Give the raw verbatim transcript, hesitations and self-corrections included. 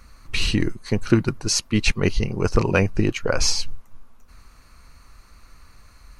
Pugh concluded the speech-making with a lengthy address.